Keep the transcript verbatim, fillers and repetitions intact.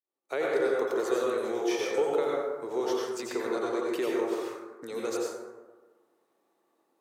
Айдра по прозванию Волчье Око, вождь дикого народа Келлов, не удастся.